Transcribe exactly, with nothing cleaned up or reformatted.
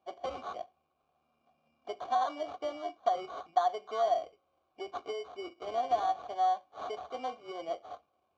The patient. The time has been replaced by the day, which is the International System of Units